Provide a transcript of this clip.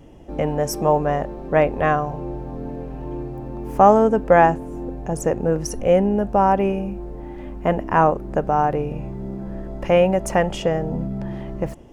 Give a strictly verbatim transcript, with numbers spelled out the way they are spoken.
in this moment right now. Follow the breath as it moves in the body and out the body, paying attention if